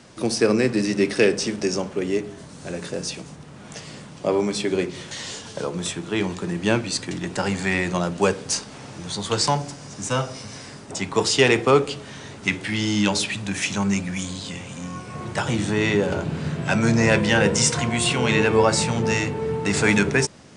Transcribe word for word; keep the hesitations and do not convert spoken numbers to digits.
Concerné des idées créatives des employés à la création. Bravo, Monsieur Gris. Alors, Monsieur Gris, on le connaît bien puisqu'il est arrivé dans la boîte en mille neuf cent soixante, c'est ça? Il était coursier à l'époque. Et puis, ensuite, de fil en aiguille, il est arrivé à, à mener à bien la distribution et l'élaboration des, des feuilles de paie.